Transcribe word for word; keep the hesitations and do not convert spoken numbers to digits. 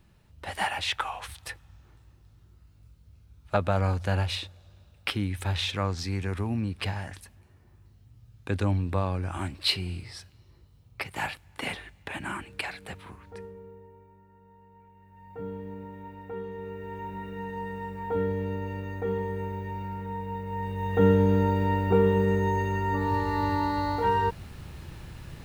پدرش گفت و برادرش کیفش را زیر رو می کرد به دنبال آن چیز که در دل پنهان کرده بود.